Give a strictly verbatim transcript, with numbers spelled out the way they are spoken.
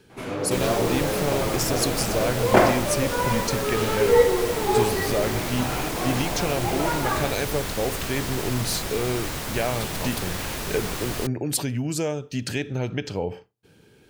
Sondern in dem Fall ist das sozusagen die D L C-Politik generell. Sozusagen, die, die liegt schon am Boden, man kann einfach drauf treten und äh, ja, die, äh, und, und unsere User, die treten halt mit drauf.